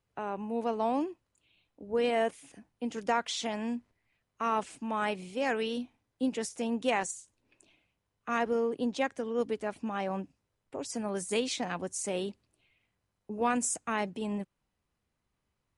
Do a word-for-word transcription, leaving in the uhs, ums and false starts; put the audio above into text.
uh, move along with introduction of my very interesting guest. I will inject a little bit of my own personalization, I would say, once I've been